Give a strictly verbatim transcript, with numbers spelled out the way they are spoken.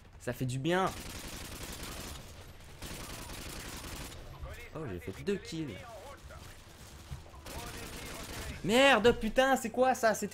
Ça fait du bien. Oh, j'ai fait deux kills. Merde, putain, c'est quoi ça? C'était